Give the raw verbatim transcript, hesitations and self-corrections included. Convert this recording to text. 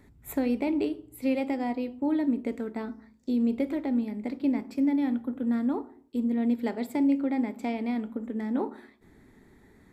So ఇదండి శ్రీలత గారి పూల మిద్దె తోట. ఈ మిద్దె తోట మీ అందరికీ నచ్చిందని అనుకుంటున్నాను. ఇందులోని ఫ్లవర్స్ అన్నీ కూడా నచ్చాయని అనుకుంటున్నాను.